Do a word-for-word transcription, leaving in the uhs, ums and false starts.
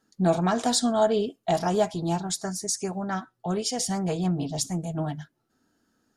Normaltasun hori, erraiak inarrosten zizkiguna, horixe zen gehien miresten genuena.